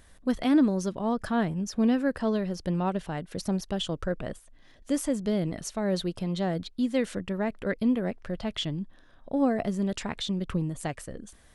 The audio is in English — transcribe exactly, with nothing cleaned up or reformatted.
With animals of all kinds, whenever color has been modified for some special purpose, this has been, as far as we can judge, either for direct or indirect protection, or as an attraction between the sexes.